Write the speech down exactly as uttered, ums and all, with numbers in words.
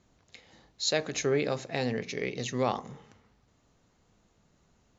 Secretary of Energy is wrong.